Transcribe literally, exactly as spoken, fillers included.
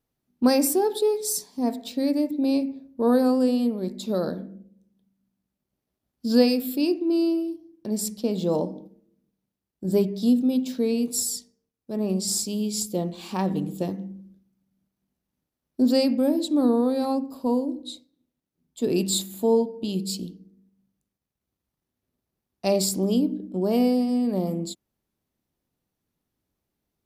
My subjects have treated me royally in return. They feed me on a schedule. They give me treats when I insist on having them. They brush my royal coat to its full beauty. I sleep when and